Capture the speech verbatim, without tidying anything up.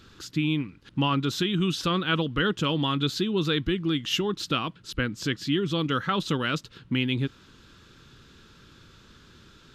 sixteen. Mondesi, whose son Adalberto Mondesi was a big league shortstop, spent six years under house arrest, meaning his